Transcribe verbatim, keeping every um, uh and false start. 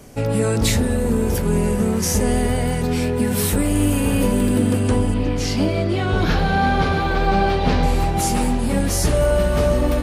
Your truth will set you free. It's in your heart, it's in your soul.